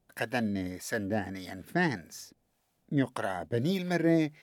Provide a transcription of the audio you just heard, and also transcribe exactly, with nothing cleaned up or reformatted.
قدن سنداني فانس يقرأ بني المرة